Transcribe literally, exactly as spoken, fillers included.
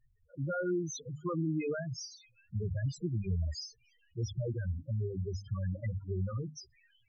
those from the U S, the best of the U S. This program aired this time every night.